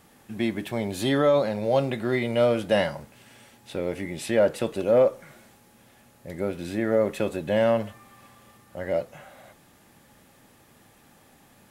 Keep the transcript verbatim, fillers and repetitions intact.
be between zero and one degree nose down. So if you can see, I tilt it up, it goes to zero, tilt it down. I got